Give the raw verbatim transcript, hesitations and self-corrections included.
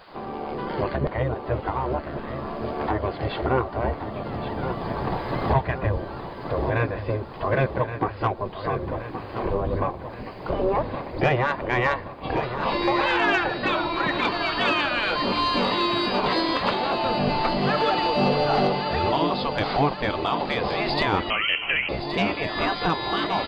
Você me quer lá, seu cavalo, você me quer. Aí você me chorando, tá vendo? Qual que é teu, teu grande, assim, tua grande preocupação quanto ao sangue do, do animal? Ganhar. Ganhar, ganhar, ganhar. Nosso repórter não desiste, ele tenta mano.